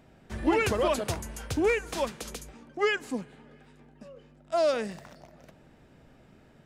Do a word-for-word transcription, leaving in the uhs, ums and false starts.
Winford! Winford! Winford! Oi!